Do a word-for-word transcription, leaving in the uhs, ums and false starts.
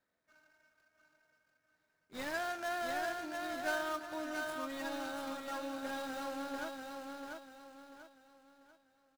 يا من إذا قلت يا مولاي